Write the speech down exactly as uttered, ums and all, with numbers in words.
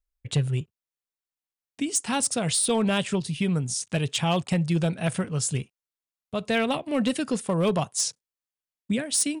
These tasks are so natural to humans that a child can do them effortlessly, but they're a lot more difficult for robots. We are seeing